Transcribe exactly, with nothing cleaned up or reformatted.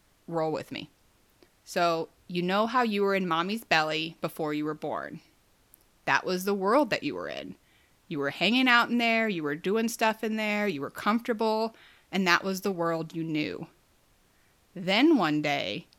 roll with me. So you know how you were in mommy's belly before you were born. That was the world that you were in. You were hanging out in there, you were doing stuff in there, you were comfortable, and that was the world you knew. Then one day,